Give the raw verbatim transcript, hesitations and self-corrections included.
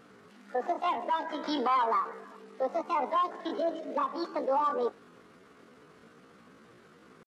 Eu sou sacerdote de bola. Eu sou sacerdote de Deus da vista do homem.